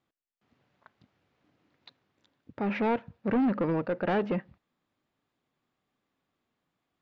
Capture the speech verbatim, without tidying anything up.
Пожар, рынок в Волгограде.